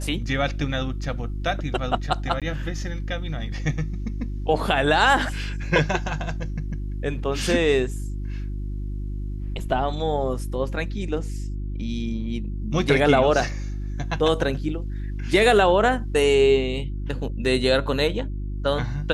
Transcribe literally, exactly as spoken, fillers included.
¿Sí? Llevarte una ducha portátil para ducharte varias veces en el camino ahí. ¡Ojalá! Entonces, estábamos todos tranquilos y Muy llega tranquilos. la hora, todo tranquilo. Llega la hora de, de, de llegar con ella. Todo,